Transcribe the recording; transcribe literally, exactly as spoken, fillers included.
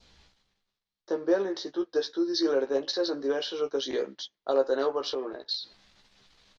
També a l'Institut d'Estudis Ilerdenses en diverses ocasions, a l'Ateneu Barcelonès.